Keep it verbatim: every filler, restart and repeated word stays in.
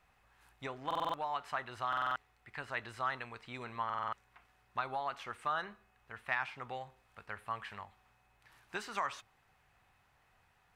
You'll love the wallets I design because I designed them with you in mind. My wallets are fun, they're fashionable, but they're functional. This is our